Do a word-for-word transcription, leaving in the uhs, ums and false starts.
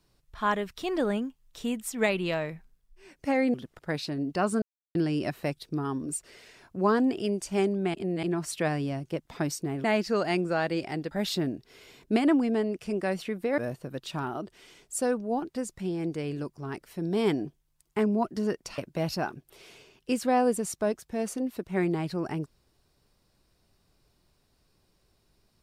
Part of Kinderling Kids Radio. Perinatal depression doesn't only affect mums. One in ten men in Australia get postnatal anxiety and depression. Men and women can go through very birth of a child. So what does P N D look like for men? And what does it take better? Israel is a spokesperson for perinatal anxiety.